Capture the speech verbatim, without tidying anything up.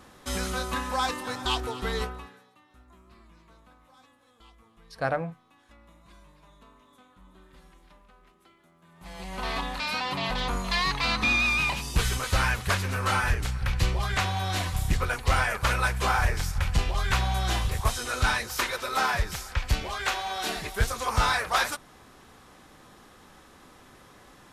Sekarang